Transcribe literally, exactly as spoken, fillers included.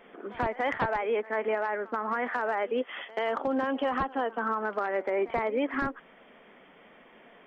سایت‌های خبری ایتالیا و روزنامه‌های خبری خوندم که حتی اتهام واردات جدید هم